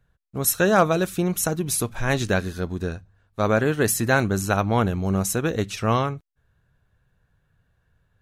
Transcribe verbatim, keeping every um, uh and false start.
نسخه اول فیلم صد و بیست و پنج دقیقه بوده و برای رسیدن به زمان مناسب اکران